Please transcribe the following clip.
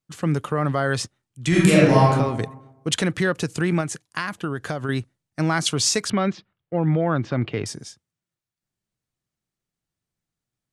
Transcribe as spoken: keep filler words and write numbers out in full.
from the coronavirus do get long COVID, which can appear up to three months after recovery and last for six months or more in some cases.